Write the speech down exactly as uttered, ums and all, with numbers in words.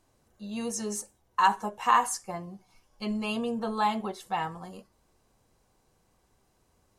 uses Athapascan in naming the language family.